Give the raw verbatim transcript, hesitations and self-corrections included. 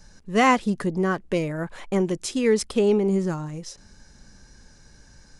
That he could not bear, and the tears came in his eyes.